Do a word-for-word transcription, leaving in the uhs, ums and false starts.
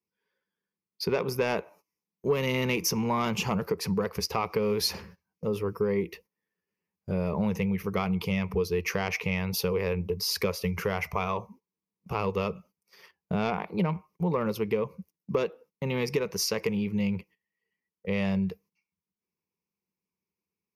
So that was that. Went in, ate some lunch. Hunter cooked some breakfast tacos. Those were great. Uh, only thing we forgot in camp was a trash can, so we had a disgusting trash pile piled up. Uh, you know, we'll learn as we go. But anyways, get out the second evening, and